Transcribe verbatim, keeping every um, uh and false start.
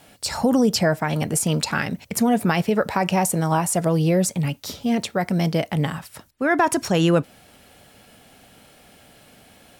totally terrifying at the same time. It's one of my favorite podcasts in the last several years, and I can't recommend it enough. We're about to play you a